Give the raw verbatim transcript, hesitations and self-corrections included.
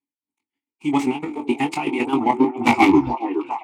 He was a member of the anti-Vietnam War group, the Harvard.